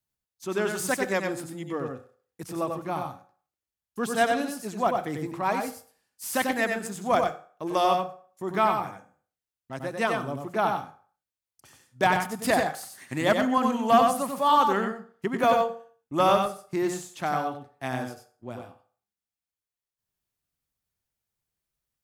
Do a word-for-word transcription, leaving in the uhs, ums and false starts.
So there's a second evidence of the new birth. It's the love for God. First evidence is what? Faith in Christ. Second evidence is what? A love for God. Write that down, love for God. Back to the text. And everyone who loves the Father, here we go, loves his child as well.